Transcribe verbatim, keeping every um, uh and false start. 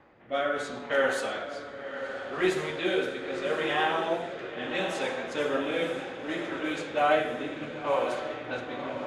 Virus and parasites. The reason we do is because every animal and insect that's ever lived, reproduced, died, and decomposed has become